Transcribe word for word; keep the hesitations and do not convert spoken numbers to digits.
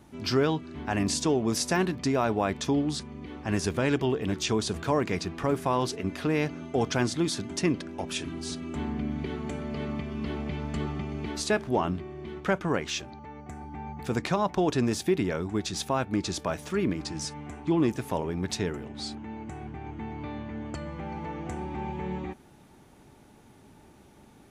drill and install with standard D I Y tools and is available in a choice of corrugated profiles in clear or translucent tint options. Step one. Preparation. For the carport in this video, which is five meters by three meters, you'll need the following materials.